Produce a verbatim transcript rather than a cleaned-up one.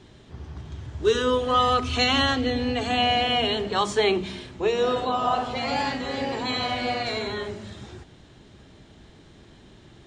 We'll walk hand in hand. Y'all sing. We'll walk hand in hand.